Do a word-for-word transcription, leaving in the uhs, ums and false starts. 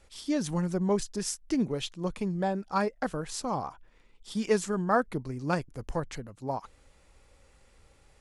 He is one of the most distinguished-looking men I ever saw. He is remarkably like the portrait of Locke.